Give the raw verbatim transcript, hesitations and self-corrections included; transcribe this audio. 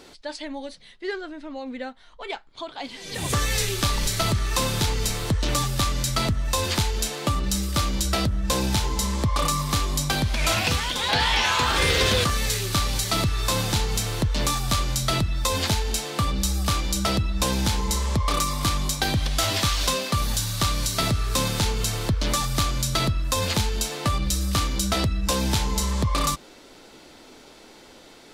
das Helmoritz. Wir sehen uns auf jeden Fall morgen wieder. Und ja, haut rein.